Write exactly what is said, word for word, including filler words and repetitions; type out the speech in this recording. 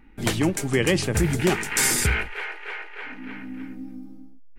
Vision, vous verrez, ça fait du bien.